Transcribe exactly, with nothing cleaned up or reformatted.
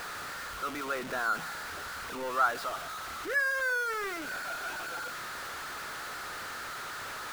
they'll be laid down, and we'll rise up. Yay!